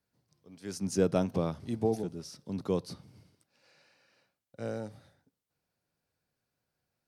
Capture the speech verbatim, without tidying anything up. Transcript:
Und wir sind sehr dankbar für das und Gott. Äh,